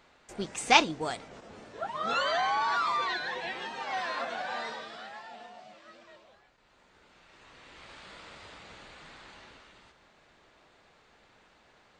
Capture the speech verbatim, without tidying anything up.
Squeak said he would.